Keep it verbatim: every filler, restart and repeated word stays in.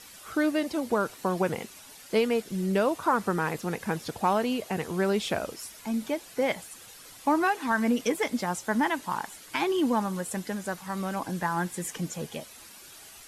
proven to work for women. They make no compromise when it comes to quality, and it really shows. And get this, Hormone Harmony isn't just for menopause. Any woman with symptoms of hormonal imbalances can take it.